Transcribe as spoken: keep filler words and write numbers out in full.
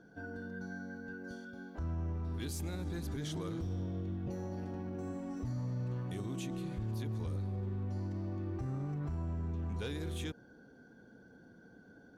Весна опять пришла, и лучики тепла доверчиво